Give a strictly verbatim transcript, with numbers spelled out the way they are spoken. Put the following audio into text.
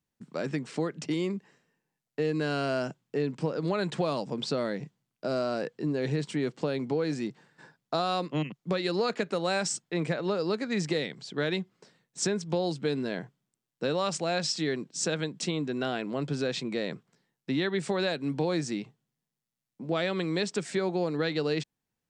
I think fourteen in uh, in pl- one and twelve. I'm sorry, uh, in their history of playing Boise. Um, mm. But you look at the last in look, look at these games. Ready? Since Bull's been there, they lost last year seventeen to nine, one possession game. The year before that in Boise, Wyoming missed a field goal in regulation.